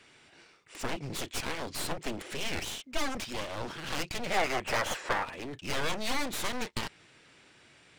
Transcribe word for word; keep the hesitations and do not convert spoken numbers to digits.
Frightens a child something fierce. Don't yell. I can hear you just fine. You're immune, son.